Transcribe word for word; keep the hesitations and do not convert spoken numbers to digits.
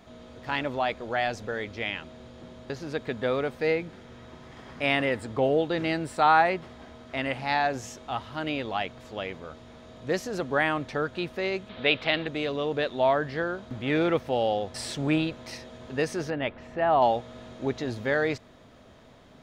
kind of like a raspberry jam. This is a Cadota fig, and it's golden inside, and it has a honey-like flavor. This is a brown turkey fig. They tend to be a little bit larger, beautiful, sweet. This is an Excel, which is very